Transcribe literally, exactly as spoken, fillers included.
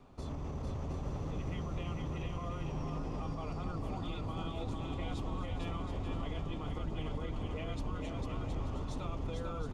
hammer down everything hard. I'm about one hundred forty-eight miles from Casper right now. I got to do my thirty minute break in Casper. Stop there.